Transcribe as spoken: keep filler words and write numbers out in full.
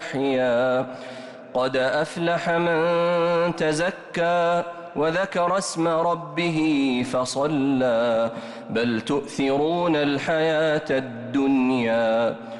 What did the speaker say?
قد أفلح من تزكى وذكر اسم ربه فصلى بل تؤثرون الحياة الدنيا